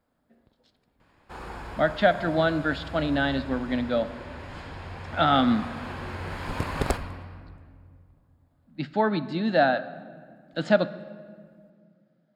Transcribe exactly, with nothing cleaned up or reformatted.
Mark chapter one, verse twenty-nine is where we're going to go. Um, before we do that, let's have a